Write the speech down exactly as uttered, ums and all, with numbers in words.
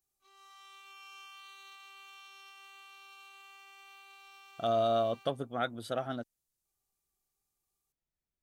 آه، اتفق معاك بصراحه. انا